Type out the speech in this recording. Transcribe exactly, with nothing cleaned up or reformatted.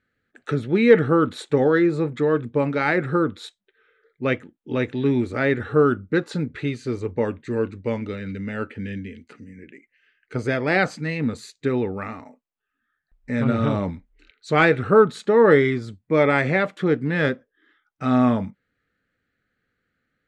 because we had heard stories of George Bunga. I had heard, like like Luz, I had heard bits and pieces about George Bunga in the American Indian community, because that last name is still around. And uh-huh. um, so I had heard stories, but I have to admit, um,